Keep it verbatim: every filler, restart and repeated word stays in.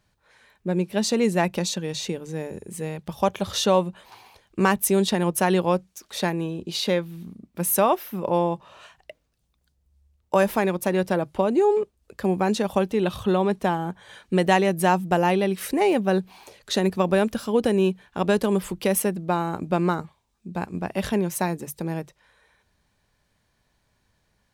במקרה שלי זה הקשר ישיר, זה, זה פחות לחשוב מה הציון שאני רוצה לראות כשאני יישב בסוף, או, או איפה אני רוצה להיות על הפודיום. כמובן שיכולתי לחלום את המדליית זהב בלילה לפני, אבל כשאני כבר ביום תחרות, אני הרבה יותר מפוקסת במה, באיך אני עושה את זה. זאת אומרת,